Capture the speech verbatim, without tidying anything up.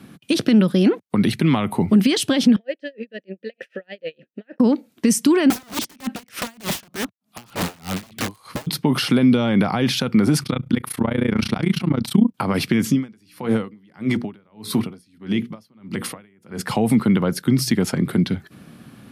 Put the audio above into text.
Ich bin Doreen. Und ich bin Marco. Und wir sprechen heute über den Black Friday. Marco, bist du denn ein richtiger Black Friday-Shopper? Ach, ich durch Würzburg schlender in der Altstadt und es ist gerade Black Friday, dann schlage ich schon mal zu. Aber ich bin jetzt niemand, der sich vorher irgendwie Angebote raussucht oder sich überlegt, was man am Black Friday jetzt alles kaufen könnte, weil es günstiger sein könnte.